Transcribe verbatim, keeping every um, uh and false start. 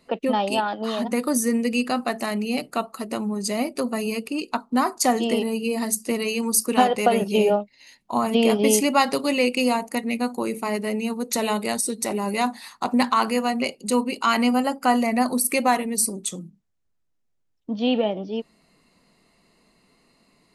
क्योंकि कठिनाइयां आनी है हाँ, ना। देखो जिंदगी का पता नहीं है कब खत्म हो जाए, तो वही है कि अपना चलते जी। रहिए, हंसते रहिए, हर मुस्कुराते पल रहिए। जियो। और जी क्या, जी। पिछली बातों को लेके याद करने का कोई फायदा नहीं है, वो चला गया सो चला गया। अपना आगे वाले जो भी आने वाला कल है ना, उसके बारे में सोचो। जी बहन जी।